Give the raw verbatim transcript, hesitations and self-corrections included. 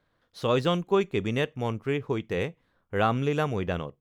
ছয়জনকৈ cabinet মন্ত্ৰীৰ সৈতে ৰামলীলা মৈদানত